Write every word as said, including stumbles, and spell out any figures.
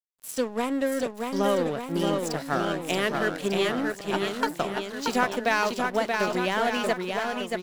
surrendered flow means to her and her opinion, and her opinion. She talked about what the realities of realities of